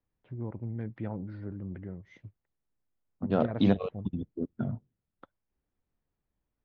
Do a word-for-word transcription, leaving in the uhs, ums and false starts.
Gördüm ve bir an üzüldüm biliyor musun? Hani Ya gerçekten. inanılmaz bir şey ya.